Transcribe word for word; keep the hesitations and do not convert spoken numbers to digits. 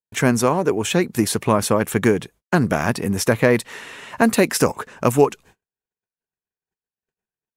Trends are that will shape the supply side for good and bad in this decade, and take stock of what